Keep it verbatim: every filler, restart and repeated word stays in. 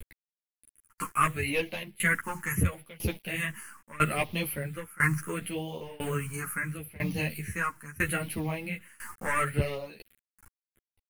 तो आप real time chat को कैसे ऑफ कर सकते हैं, और आपने फ्रेंड्स ऑफ फ्रेंड्स को जो ये फ्रेंड्स ऑफ फ्रेंड्स है इससे आप कैसे जान छुड़वाएंगे, और